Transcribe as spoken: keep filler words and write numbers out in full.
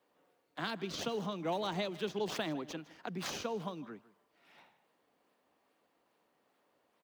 And I'd be so hungry. All I had was just a little sandwich, and I'd be so hungry.